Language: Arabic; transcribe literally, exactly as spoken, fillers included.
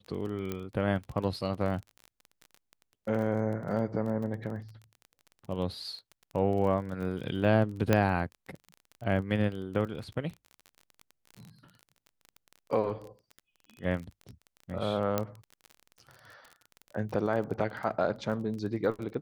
تقول تمام. خلاص انا تمام. آه, آه تمام أنا كمان. خلاص. هو من اللاعب بتاعك آه، من الدوري الاسباني. اه. جامد. ماشي. آه، أنت اللاعب بتاعك حقق تشامبيونز ليج قبل كده؟